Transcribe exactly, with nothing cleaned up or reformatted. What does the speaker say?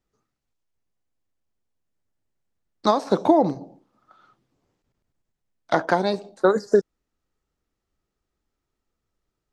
Nossa, como? A carne é tão espe